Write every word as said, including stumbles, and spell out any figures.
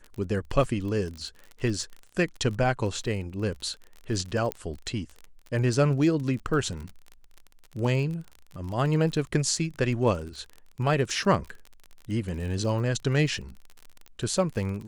with their puffy lids, his thick tobacco-stained lips, his doubtful teeth, and his unwieldy person, Wayne, a monument of conceit that he was, might have shrunk, even in his own estimation, to something